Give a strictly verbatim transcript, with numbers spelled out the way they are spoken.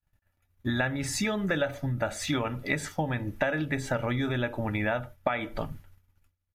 La misión de la fundación es fomentar el desarrollo de la comunidad Python.